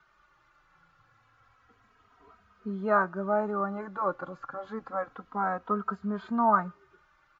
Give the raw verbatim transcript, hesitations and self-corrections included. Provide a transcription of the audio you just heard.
я говорю анекдот расскажи тварь тупая только смешной